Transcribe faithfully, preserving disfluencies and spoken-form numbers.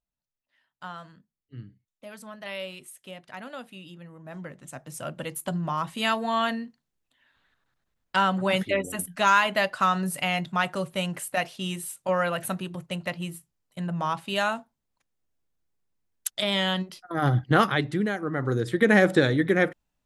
Um, Mm. there was one that I skipped. I don't know if you even remember this episode, but it's the mafia one. Um, when Mafia there's this one. guy that comes and Michael thinks that he's, or like some people think that he's in the mafia. And Uh, no, I do not remember this. You're gonna have to. You're gonna have